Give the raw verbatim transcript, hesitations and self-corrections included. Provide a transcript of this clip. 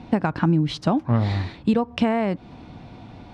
자체가 감이 오시죠? 음. 이렇게